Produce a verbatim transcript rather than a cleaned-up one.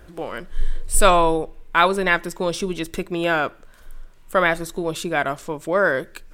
born. So I was in after school and she would just pick me up from after school when she got off of work.